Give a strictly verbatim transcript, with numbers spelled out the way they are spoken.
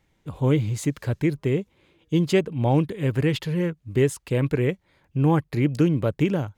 ᱦᱚᱭᱦᱤᱸᱥᱤᱫᱽ ᱠᱷᱟᱹᱛᱤᱨᱛᱮ ᱤᱧ ᱪᱮᱫ ᱢᱟᱣᱩᱱᱴ ᱮᱵᱷᱟᱨᱮᱥᱴ ᱨᱮ ᱵᱮᱥ ᱠᱮᱹᱢᱯᱨᱮ ᱱᱚᱶᱟ ᱴᱨᱤᱯ ᱫᱩᱧ ᱵᱟᱹᱛᱤᱞᱟ ?